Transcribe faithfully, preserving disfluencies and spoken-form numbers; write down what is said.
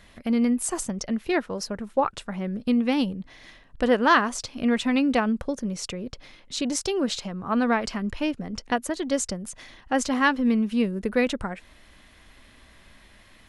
in an incessant and fearful sort of watch for him in vain. But at last, in returning down Pulteney Street, she distinguished him on the right-hand pavement at such a distance as to have him in view the greater part